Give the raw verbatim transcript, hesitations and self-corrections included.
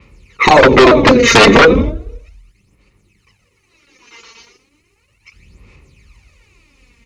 How about the seven?